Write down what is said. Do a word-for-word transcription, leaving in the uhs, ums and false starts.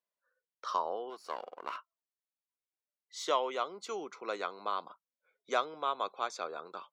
逃走了。小羊救出了羊妈妈，羊妈妈夸小羊道：